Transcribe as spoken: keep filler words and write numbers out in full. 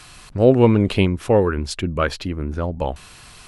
An old woman came forward and stood by Stephen's elbow.